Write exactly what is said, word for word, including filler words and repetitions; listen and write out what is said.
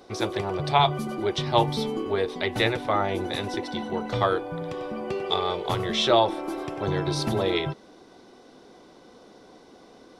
something on the top which helps with identifying the N sixty-four cart um, on your shelf when they're displayed.